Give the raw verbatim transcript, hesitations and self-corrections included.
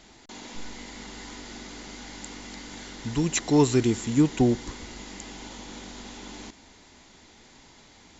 дудь козырев ютуб